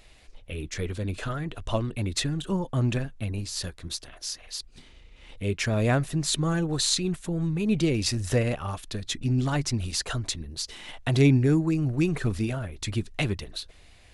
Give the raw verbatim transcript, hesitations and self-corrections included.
A trade of any kind, upon any terms, or under any circumstances. A triumphant smile was seen for many days thereafter to enlighten his countenance, and a knowing wink of the eye to give evidence